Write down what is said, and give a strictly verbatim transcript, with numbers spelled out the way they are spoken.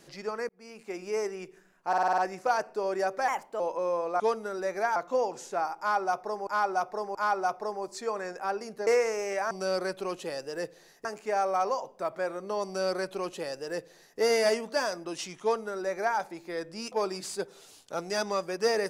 Girone B che ieri ha di fatto riaperto uh, la, con le gra corsa alla, promo alla, promo alla promozione all'Inter e a non retrocedere, anche alla lotta per non retrocedere, e aiutandoci con le grafiche di Polis andiamo a vedere